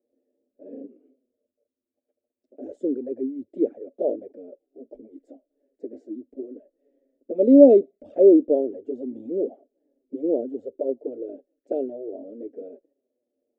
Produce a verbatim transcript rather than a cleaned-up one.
呃，送给那个玉帝，还要报那个悟空一招，这个是一拨人。那么另外还有一帮人，就是冥王，冥王就是包括了战人王、那个